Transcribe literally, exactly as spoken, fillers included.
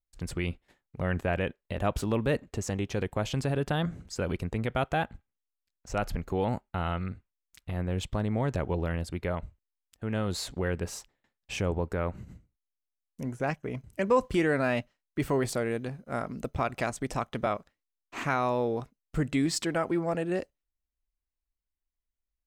since we learned that it, it helps a little bit to send each other questions ahead of time so that we can think about that. So that's been cool. Um, and there's plenty more that we'll learn as we go. Who knows where this show will go. Exactly. And both Peter and I, before we started um, the podcast, we talked about how produced or not we wanted it.